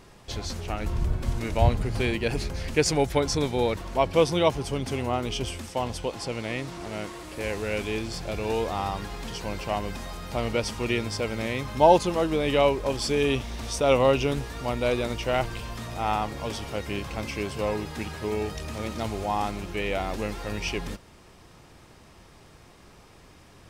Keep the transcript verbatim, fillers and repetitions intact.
Just trying to move on quickly to get get some more points on the board. My personal goal for twenty twenty-one is just find a spot in seventeen. I don't care where it is at all. Um, just want to try and play my best footy in the seventeen. My ultimate rugby league goal, obviously, State of Origin, one day down the track. Um, obviously play for your country as well would be pretty cool. I think number one would be uh, winning premiership.